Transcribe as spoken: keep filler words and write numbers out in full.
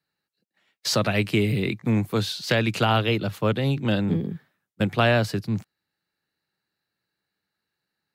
så er der ikke, ikke nogen for særlig klare regler for det, ikke? Man, mm. man plejer at sætte sådan